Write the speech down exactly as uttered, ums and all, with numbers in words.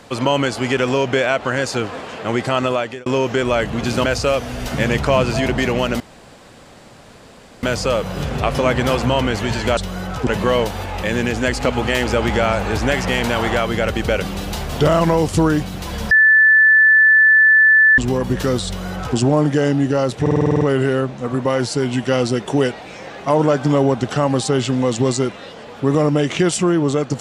Those moments we get a little bit apprehensive and we kind of like get a little bit like we just don't mess up, and it causes you to be the one to mess up. I feel like in those moments we just got to grow, and in this next couple games that we got, this next game that we got, we got to be better. Down oh three. Because it was one game you guys played here. Everybody said you guys had quit. I would like to know what the conversation was. Was it we're going to make history? Was that the